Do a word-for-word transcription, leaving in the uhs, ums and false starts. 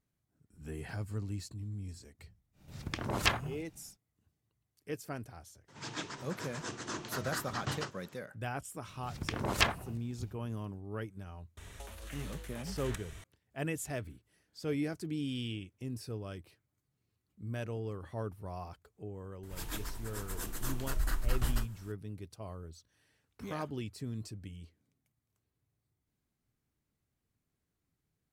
they have released new music. It's it's fantastic. Okay. So that's the hot tip right there. That's the hot tip. That's the music going on right now. Okay. So good. And it's heavy. So you have to be into like metal or hard rock, or like if you're you want heavy driven guitars, probably yeah. tuned to B.